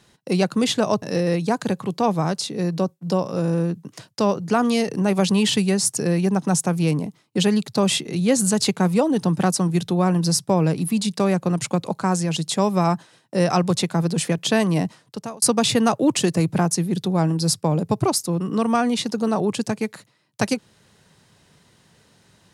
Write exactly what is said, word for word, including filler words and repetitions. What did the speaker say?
jak myślę o jak rekrutować, do, do, to dla mnie najważniejsze jest jednak nastawienie. Jeżeli ktoś jest zaciekawiony tą pracą w wirtualnym zespole i widzi to jako na przykład okazja życiowa albo ciekawe doświadczenie, to ta osoba się nauczy tej pracy w wirtualnym zespole. Po prostu normalnie się tego nauczy, tak jak, tak jak